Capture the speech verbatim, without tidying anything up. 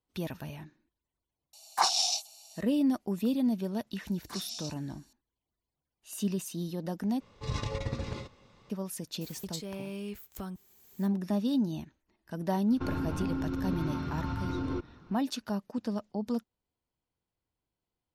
Первая. Рейна уверенно вела их не в ту сторону. Силясь ее догнать, через толпу. На мгновение, когда они проходили под каменной аркой, мальчика окутало облако